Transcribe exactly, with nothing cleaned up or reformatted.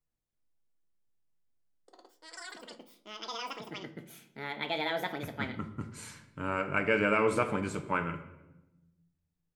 Uh, I guess yeah, that was definitely disappointment. uh, I guess yeah, that was definitely disappointment.